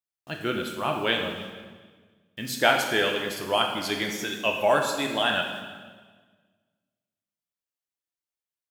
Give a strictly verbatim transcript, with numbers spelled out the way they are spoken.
My goodness, Rob Whalen in Scottsdale against the Rockies against a varsity lineup.